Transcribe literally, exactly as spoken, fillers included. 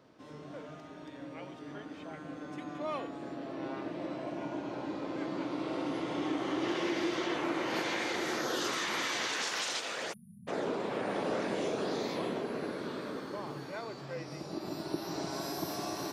I was pretty shocked. Too close. That was crazy.